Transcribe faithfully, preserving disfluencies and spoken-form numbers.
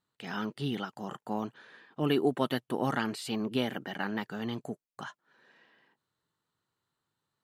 Kean kiilakorkoon oli upotettu oranssin Gerberän näköinen kukka.